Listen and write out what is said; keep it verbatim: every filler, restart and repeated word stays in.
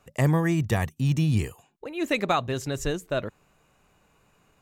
emory dot e d u. When you think about businesses that are